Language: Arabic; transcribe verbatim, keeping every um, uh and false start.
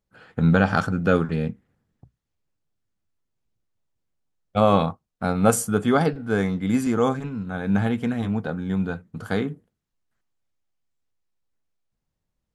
امبارح اخد الدوري يعني. اه بس ده في واحد انجليزي راهن على ان هاري كين هيموت قبل اليوم ده، متخيل؟